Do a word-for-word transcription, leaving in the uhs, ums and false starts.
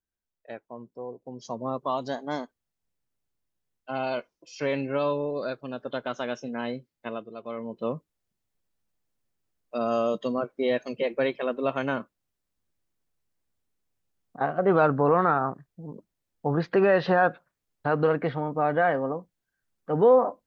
এখন তো ওরকম সময় পাওয়া যায় না। আর ফ্রেন্ডরাও এখন এতটা কাছাকাছি নাই খেলাধুলা করার মতো। আহ তোমার কি এখন কি একবারই খেলাধুলা হয় না? আরে আর বলো না, অফিস থেকে এসে আর খেলাধুলার কি সময় পাওয়া যায় বলো। তবুও